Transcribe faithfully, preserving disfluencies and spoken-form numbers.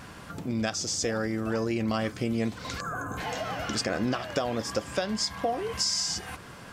necessary, really, in my opinion. I'm just gonna knock down its defense points.